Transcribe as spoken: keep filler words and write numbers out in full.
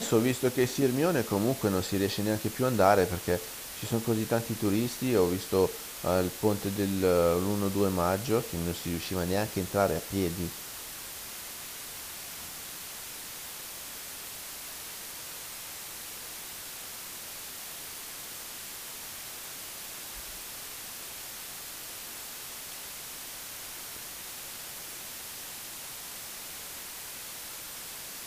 Visto che Sirmione comunque non si riesce neanche più ad andare perché ci sono così tanti turisti, ho visto uh, il ponte dell'uno due maggio che non si riusciva neanche a entrare a piedi.